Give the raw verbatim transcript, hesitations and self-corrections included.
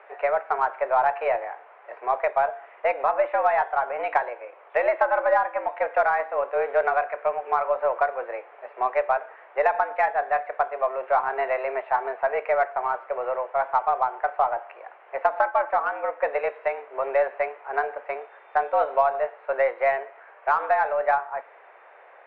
केवट समाज के द्वारा किया गया। इस मौके पर एक भव्य शोभा यात्रा भी निकाली गई। रैली सदर बाजार के मुख्य चौराहे से होते हुए जो नगर के प्रमुख मार्गों से होकर गुजरी। इस मौके पर जिला पंचायत अध्यक्ष पति बबलू चौहान ने रैली में शामिल सभी केवट समाज के बुजुर्गों का साफा बांधकर स्वागत किया। इस अवसर पर चौहान ग्रुप के दिलीप सिंह, बुंदेल सिंह, अनंत सिंह, संतोष बौद्ध, सुदेश जैन, रामदयाल ओझा,